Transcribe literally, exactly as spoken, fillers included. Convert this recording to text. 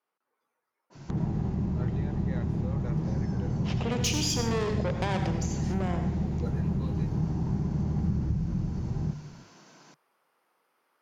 Earlier he had served as director Включи семейку Адамс на